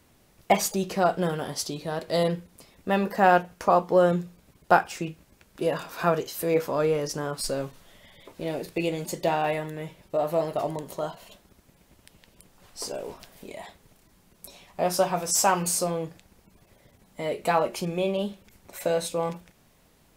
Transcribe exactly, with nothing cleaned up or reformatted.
S D card, no, not S D card, um, memory card problem, battery, yeah, I've had it three or four years now, so, you know, it's beginning to die on me, but I've only got a month left, so, yeah. I also have a Samsung uh, Galaxy Mini, the first one,